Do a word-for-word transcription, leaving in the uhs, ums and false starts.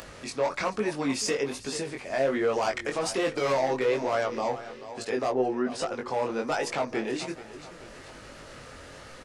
It's not. Camping is where you sit in a specific area. Like, if I stayed there all game where I am now, just in that little room sat in the corner, then that is camping. It's just,